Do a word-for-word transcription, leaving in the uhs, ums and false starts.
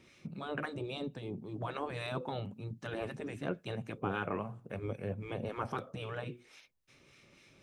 buen rendimiento y, y buenos videos con inteligencia artificial, tienes que pagarlo. Es, me- es me- es más factible